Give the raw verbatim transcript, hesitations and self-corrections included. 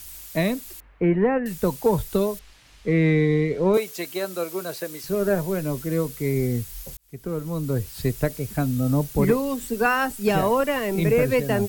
¿eh? El alto costo. Eh, hoy chequeando algunas emisoras, bueno, creo que, que todo el mundo se está quejando, ¿no? Por luz, gas y o sea, ahora en breve también